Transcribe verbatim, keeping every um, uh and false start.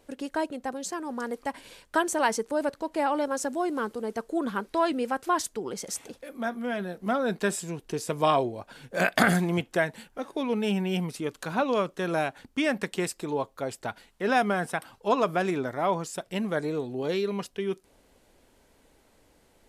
pyrkii kaikin tavoin sanomaan, että kansalaiset voivat kokea olevansa voimaantuneita, kunhan toimivat vastuullisesti. Mä myönnän, mä olen tässä suhteessa vauva. Äh, nimittäin mä kuulun niihin ihmisiin, jotka haluavat elää pientä keskiluokkaista elämäänsä, olla välillä rauhassa, en välillä lue ilmastojuttuja.